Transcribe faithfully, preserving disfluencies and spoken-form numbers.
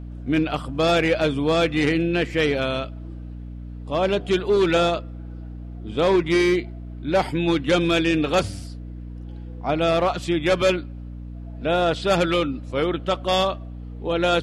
من أخبار أزواجهن شيئا. قالت الأولى: زوجي لحم جمل غث على رأس جبل لا سهل فيرتقى ولا